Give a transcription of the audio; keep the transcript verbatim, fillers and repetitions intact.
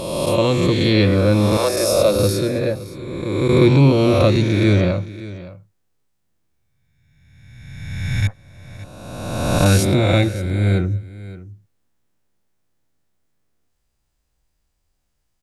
Abi ben arası bile duydum onun tadı gidiyor ya. Aslında görüyorum.